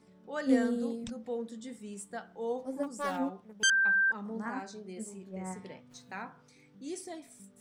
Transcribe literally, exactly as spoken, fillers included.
olhando e... do ponto de vista oclusal a, a montagem desse, desse brete, tá? Isso é